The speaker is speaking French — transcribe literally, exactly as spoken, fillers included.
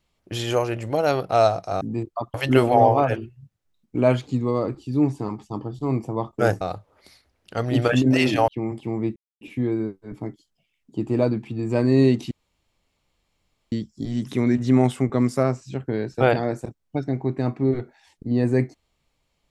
J'ai genre j'ai du mal à, à, à- Des- envie de le leur, voir en leur vrai. âge, l'âge qu'ils doivent, qu'ils ont, c'est un- c'est impressionnant de savoir Ouais. que, À, à me et puis même l'imaginer, j'ai euh, envie. qui ont, qui ont vécu, euh, enfin, qui, qui étaient là depuis des années et qui, qui, qui ont des dimensions comme ça, c'est sûr que ça Ouais. fait, ça fait presque un côté un peu Miyazaki